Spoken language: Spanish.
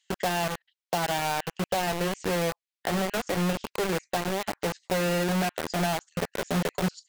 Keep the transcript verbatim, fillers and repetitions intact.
para hospitales, eh, al menos en México y España, pues fue una persona bastante presente con sus